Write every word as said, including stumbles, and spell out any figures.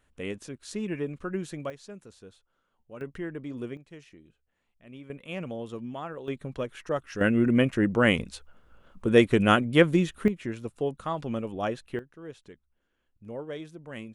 They had succeeded in producing by synthesis what appeared to be living tissues, and even animals of moderately complex structure and rudimentary brains, but they could not give these creatures the full complement of life's characteristics, nor raise the brains